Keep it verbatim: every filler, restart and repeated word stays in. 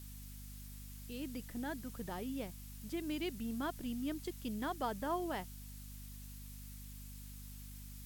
एह् दिक्खना दुखदाई ऐ जे मेरे बीमा प्रीमियम च किन्ना बाद्धा होआ ऐ।